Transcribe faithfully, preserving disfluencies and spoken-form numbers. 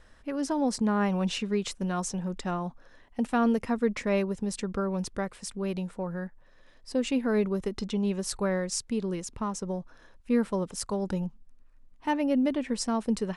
It was almost nine when she reached the Nelson Hotel and found the covered tray with Mister Berwin's breakfast waiting for her, so she hurried with it to Geneva Square as speedily as possible, fearful of a scolding. Having admitted herself into the